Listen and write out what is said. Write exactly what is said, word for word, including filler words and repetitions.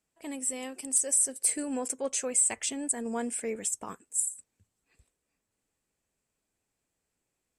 An exam consists of two multiple-choice sections and one free response.